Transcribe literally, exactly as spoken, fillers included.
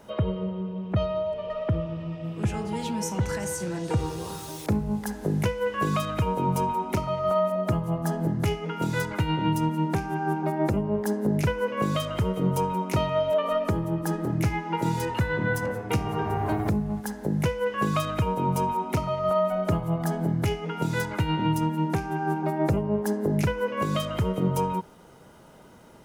Aujourd'hui, je me sens très Simone de Beauvoir.